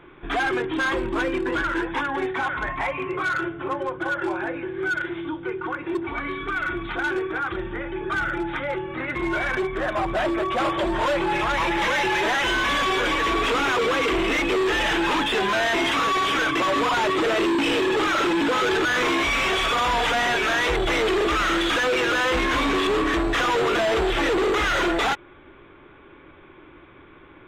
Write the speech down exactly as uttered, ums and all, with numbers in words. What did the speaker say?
Diamond chain, baby. When we talking eighty, blowing purple haze, stupid crazy please. Shining diamond necklace. Check this, that is that. My bank account for free. I'm free. Driveway nigga. Gucci man. My wife said it is. First name is strong, last name is. Say your name, cold name,